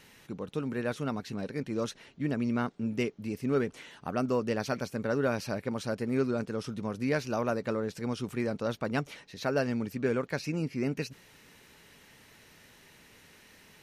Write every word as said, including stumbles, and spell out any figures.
que Puerto Lumbreras una máxima de treinta y dos y una mínima de diecinueve. Hablando de las altas temperaturas que hemos tenido durante los últimos días, la ola de calor extremo sufrida en toda España se salda en el municipio de Lorca sin incidentes